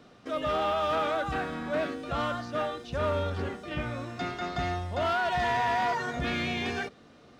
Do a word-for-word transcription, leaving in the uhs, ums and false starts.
The Lord with God's own chosen few.